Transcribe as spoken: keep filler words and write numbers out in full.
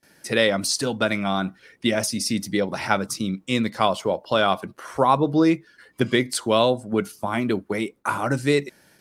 today, I'm still betting on the S E C to be able to have a team in the college football playoff, and probably the Big twelve would find a way out of it.